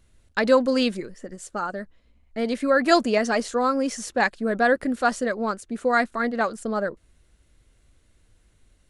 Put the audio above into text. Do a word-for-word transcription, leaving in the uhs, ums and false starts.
"I don't believe you," said his father, "and if you are guilty, as I strongly suspect, you had better confess it at once, before I find it out in some other way."